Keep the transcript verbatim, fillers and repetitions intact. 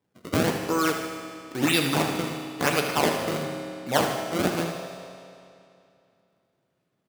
Will Burris, Liam Neeson, Emma Thompson, Mark Wahlberg.